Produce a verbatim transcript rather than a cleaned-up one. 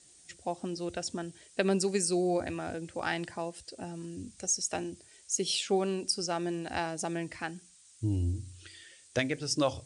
gesprochen, so dass man, wenn man sowieso immer irgendwo einkauft, ähm, dass es dann sich schon zusammen äh, sammeln kann. Hm. Dann gibt es noch